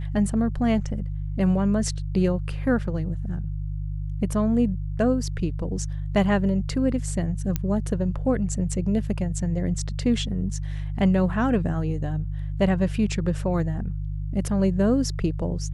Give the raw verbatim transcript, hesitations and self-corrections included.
and some are planted, and one must deal carefully with them. It's only those peoples that have an intuitive sense of what's of importance and significance in their institutions and know how to value them that have a future before them. It's only those peoples